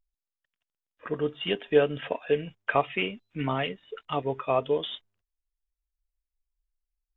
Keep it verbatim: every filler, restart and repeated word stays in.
Produziert werden vor allem Kaffee, Mais, Avocados.